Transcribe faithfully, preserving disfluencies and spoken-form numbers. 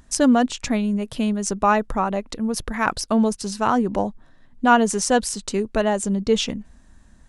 So much training that came as a byproduct and was perhaps almost as valuable, not as a substitute but as an addition.